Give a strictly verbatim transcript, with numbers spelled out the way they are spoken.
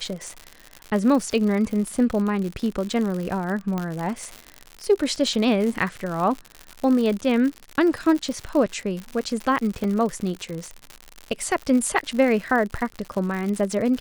infectious. As most ignorant and simple-minded people generally are, more or less, superstition is, after all, only a dim, unconscious poetry which is latent in most natures, except in such very hard practical minds as are incapable